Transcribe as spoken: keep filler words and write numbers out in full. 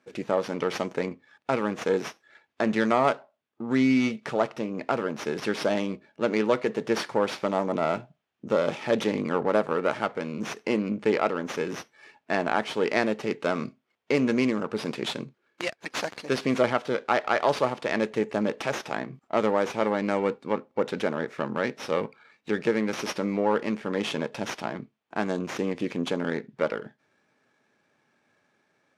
fifty thousand or something utterances, and you're not recollecting utterances. You're saying, let me look at the discourse phenomena, the hedging or whatever that happens in the utterances, and actually annotate them in the meaning representation. Yeah, exactly. This means I have to. I, I also have to annotate them at test time. Otherwise, how do I know what, what, what to generate from, right? So you're giving the system more information at test time, and then seeing if you can generate better.